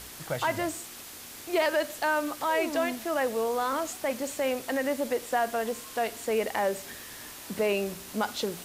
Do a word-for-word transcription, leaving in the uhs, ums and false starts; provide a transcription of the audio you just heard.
question. I just, yeah, that's, um, I mm. don't feel they will last. They just seem, and it is a bit sad, but I just don't see it as being much of